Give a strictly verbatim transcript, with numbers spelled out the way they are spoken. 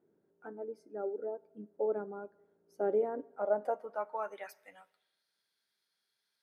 Analisi laburrak, infogramak, sarean arrantzatutako adierazpenak.